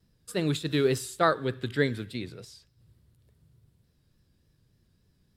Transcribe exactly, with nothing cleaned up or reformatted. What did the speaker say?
First thing we should do is start with the dreams of Jesus.